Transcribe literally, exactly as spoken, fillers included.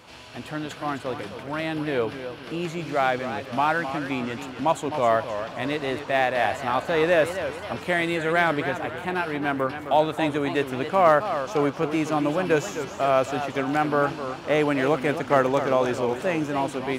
and turn this car into like a brand new, easy driving with modern convenience muscle car, and it is badass. And I'll tell you this, I'm carrying these around because I cannot remember all the things that we did to the car, so we put these on the windows uh, so that you can remember, A, when you're looking at the car to look at all these little things, and also B,